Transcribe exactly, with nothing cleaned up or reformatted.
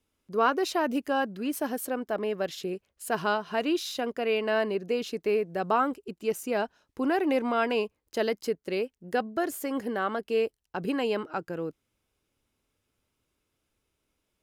द्वादशाधिक द्विसहस्रं तमे वर्षे सः हरीश् शङ्करेण निर्देशिते दबाङ्ग् इत्यस्य पुनर्निर्माणे चलच्चित्रे गब्बर् सिङ्घ् नामके अभिनयम् अकरोत्।